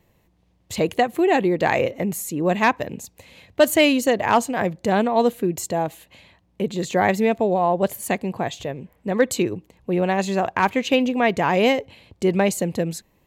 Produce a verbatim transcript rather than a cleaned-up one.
take that food out of your diet and see what happens. But say you said, Allison, I've done all the food stuff. It just drives me up a wall. What's the second question? Number two, well, you want to ask yourself, after changing my diet, did my symptoms